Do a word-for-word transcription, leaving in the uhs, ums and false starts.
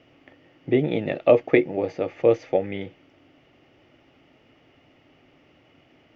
being in an earthquake was a first for me